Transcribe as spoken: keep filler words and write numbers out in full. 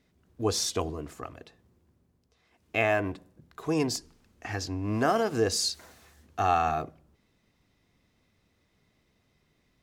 was stolen from it. And Queens has none of this uh,